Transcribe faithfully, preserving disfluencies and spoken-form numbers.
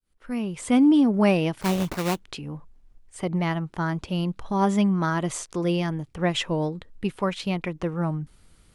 "Pray send me away if I interrupt you," said Madame Fontaine, pausing modestly on the threshold before she entered the room.